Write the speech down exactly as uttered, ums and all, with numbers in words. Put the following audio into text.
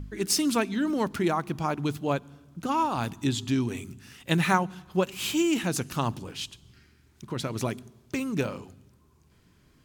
It seems like you're more preoccupied with what God is doing and how what he has accomplished. Of course, I was like, bingo.